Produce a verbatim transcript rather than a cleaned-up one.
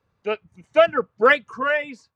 the Thunder brake craze